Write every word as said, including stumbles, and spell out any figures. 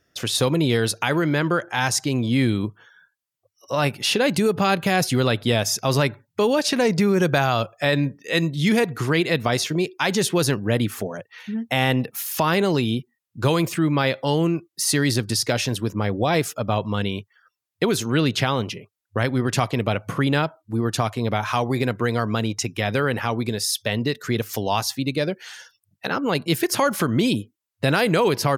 for so many years. I remember asking you, like, should I do a podcast? You were like, yes. I was like, but what should I do it about? And and you had great advice for me. I just wasn't ready for it. Mm-hmm. And finally, going through my own series of discussions with my wife about money, it was really challenging, right? We were talking about a prenup. We were talking about how we're going to bring our money together and how we're going to spend it, create a philosophy together. And I'm like, if it's hard for me, then I know it's hard